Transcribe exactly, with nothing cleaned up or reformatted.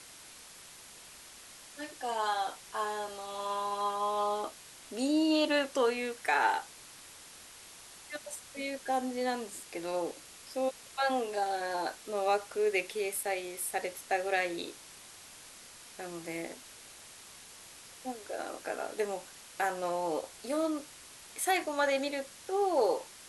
なんかあのー、ビーエル というかそういう感じなんですけど、少女漫画の枠で掲載されてたぐらいなので、なんかなのかな。でも、あの、よん、最後まで見ると、